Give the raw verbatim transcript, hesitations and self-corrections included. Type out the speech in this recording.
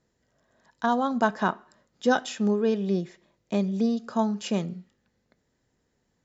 Awang Bakar George Murray Reith and Lee Kong Chian